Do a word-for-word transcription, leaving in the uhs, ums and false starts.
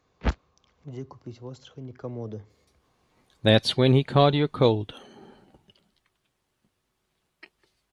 Где купить в Астрахани комоды? That's when he caught your cold.